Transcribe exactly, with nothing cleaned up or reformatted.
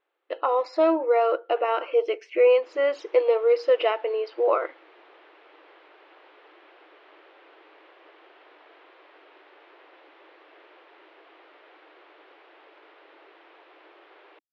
He also wrote about his experiences in the Russo-Japanese War.